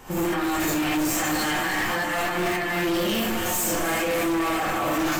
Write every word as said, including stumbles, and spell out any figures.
Sebagai